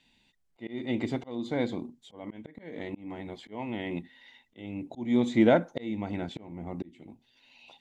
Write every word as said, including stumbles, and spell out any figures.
¿Qué- ¿En qué se traduce eso? Solamente que en imaginación, en, en curiosidad e imaginación, mejor dicho, ¿no?